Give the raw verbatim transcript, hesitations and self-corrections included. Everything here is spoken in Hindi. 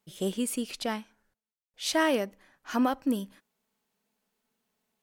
यही सीख जाएं। शायद हम अपनी